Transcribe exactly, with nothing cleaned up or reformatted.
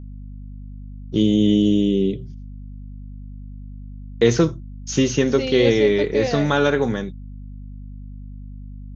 Y eso sí siento Sí, yo siento que es un que mal argumento.